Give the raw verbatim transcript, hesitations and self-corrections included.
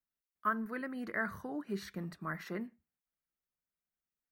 An bhfuilimid ar chomhthuiscint mar sin?